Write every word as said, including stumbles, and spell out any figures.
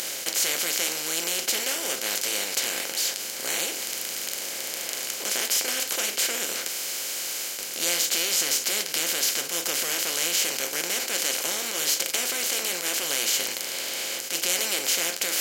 It's everything we need to know about the end times, right? Well, that's not quite true. Yes, Jesus did give us the book of Revelation, but remember that almost everything in Revelation, beginning in chapter